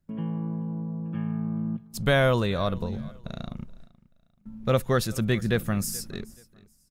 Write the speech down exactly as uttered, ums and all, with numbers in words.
It's barely audible. Um, but of course, it's a big difference